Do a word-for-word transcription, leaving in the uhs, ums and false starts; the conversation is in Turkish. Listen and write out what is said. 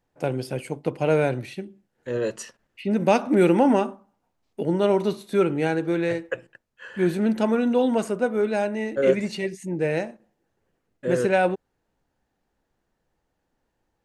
Mesela çok da para vermişim. Evet. Şimdi bakmıyorum ama onları orada tutuyorum. Yani böyle gözümün tam önünde olmasa da böyle hani evin Evet. içerisinde. Evet. Mesela